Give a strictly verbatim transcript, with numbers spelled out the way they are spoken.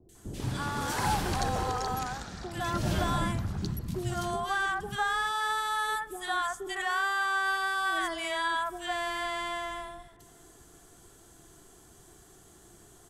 La fly to advance Australia fair.